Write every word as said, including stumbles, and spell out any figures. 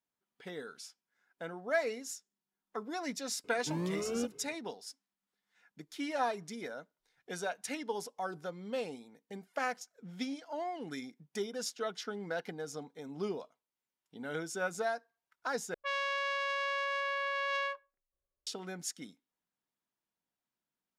pairs. And arrays are really just special cases of tables. The key idea is that tables are the main, in fact, the only data structuring mechanism in Lua. You know who says that? I say Shalimsky.